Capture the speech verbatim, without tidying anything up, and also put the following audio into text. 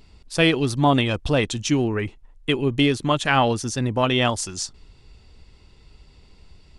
Say it was money or plate or jewelry, it would be as much ours as anybody else's.